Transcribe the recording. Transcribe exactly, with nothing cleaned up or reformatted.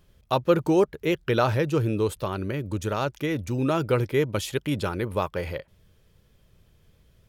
اپر کوٹ ایک قلعہ ہے جو ہندوستان میں گجرات کے جوناگڑھ کے مشرقی جانب واقع ہے۔